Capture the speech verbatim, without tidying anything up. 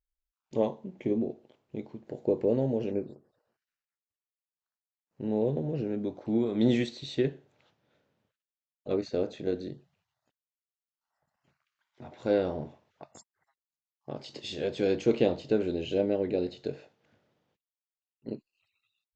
Ah, ok, bon. Écoute, pourquoi pas, non, moi j'aimais beaucoup. Moi, non, moi j'aimais beaucoup. Euh, Mini Justicier. Ah oui, c'est vrai, tu l'as dit. Après, en- ah, Tite- j'ai- tu vas être choqué, hein, Titeuf, je n'ai jamais regardé Titeuf.